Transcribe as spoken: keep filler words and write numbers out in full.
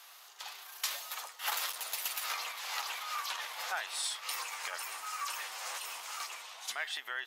Nice. Okay. I'm actually very